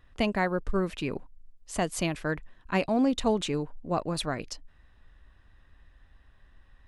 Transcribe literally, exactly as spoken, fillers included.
think I reproved you," said Sanford. "I only told you what was right."